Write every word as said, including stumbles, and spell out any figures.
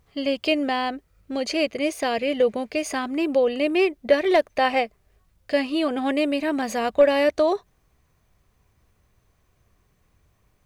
लेकिन मैम, मुझे इतने सारे लोगों के सामने बोलने में डर लगता है। कहीं उन्होंने मेरा मज़ाक उड़ाया तो?